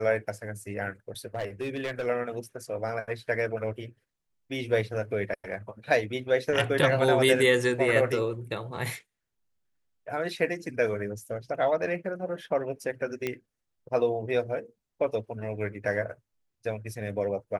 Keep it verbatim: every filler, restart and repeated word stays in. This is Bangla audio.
ডলারের কাছাকাছি আর্ন করছে ভাই। দুই বিলিয়ন ডলার মানে বুঝতেছো বাংলাদেশ টাকায় মোটামুটি বিশ বাইশ হাজার কোটি টাকা। ভাই বিশ বাইশ হাজার কোটি একটা টাকা হলে মুভি আমাদের দিয়ে যদি এত মোটামুটি, ইনকাম হয়। আমি সেটাই চিন্তা করি বুঝতে পারছো। আর আমাদের এখানে ধরো সর্বোচ্চ একটা যদি ভালো মুভিও হয় কত পনেরো কোটি টাকা, যেমন কিছু নেই বরবাদ